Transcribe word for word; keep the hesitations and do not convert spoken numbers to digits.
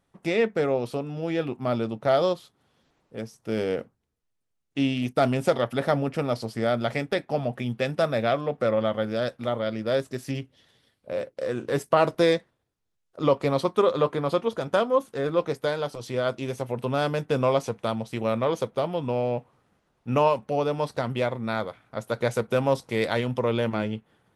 qué, pero son muy elu- maleducados. Este, y también se refleja mucho en la sociedad. La gente como que intenta negarlo, pero la realidad, la realidad es que sí, eh, el- es parte, lo que nosotros, lo que nosotros cantamos es lo que está en la sociedad y desafortunadamente no lo aceptamos. Y bueno, no lo aceptamos, no, no podemos cambiar nada hasta que aceptemos que hay un problema ahí.